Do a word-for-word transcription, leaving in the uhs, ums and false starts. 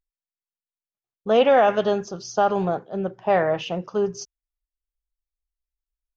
Later evidence of settlement in the parish includes